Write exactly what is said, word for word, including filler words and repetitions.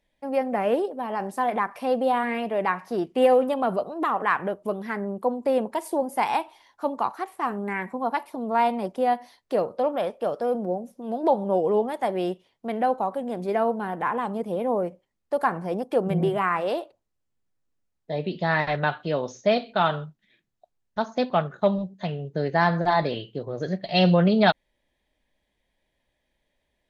nhân viên đấy và làm sao để đạt ca pê i rồi đạt chỉ tiêu nhưng mà vẫn bảo đảm được vận hành công ty một cách suôn sẻ, không có khách phàn nàn, không có khách complain này kia. Kiểu tôi lúc đấy kiểu tôi muốn muốn bùng nổ luôn ấy, tại vì mình đâu có kinh nghiệm gì đâu mà đã làm như thế rồi. Tôi cảm thấy như kiểu mình bị Ừ. gài ấy. Đấy, bị gài mà kiểu sếp còn các sếp còn không thành thời gian ra để kiểu hướng dẫn cho các em luôn ý nhở.